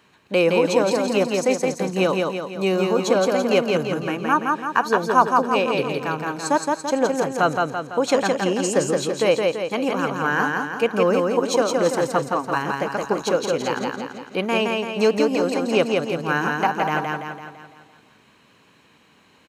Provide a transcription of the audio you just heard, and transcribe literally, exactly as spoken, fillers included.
Để hỗ trợ doanh nghiệp xây dựng thương hiệu như hỗ trợ doanh nghiệp đổi mới máy móc, áp dụng khoa học công nghệ để nâng cao năng suất, chất lượng sản phẩm, hỗ trợ đăng ký sở hữu trí tuệ, nhãn hiệu hàng hóa, kết nối hỗ trợ đưa sản phẩm quảng bá tại các hội chợ triển lãm. Đến nay, nhiều thương hiệu doanh nghiệp ở Thanh Hóa đã và đang